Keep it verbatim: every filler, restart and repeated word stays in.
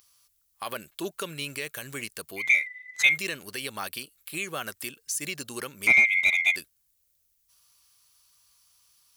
அவன் தூக்கம் நீங்க கண்விழித்த போது சந்திரன் உதயமாகி கீழ்வானத்தில் சிறிது தூரம் மேலே.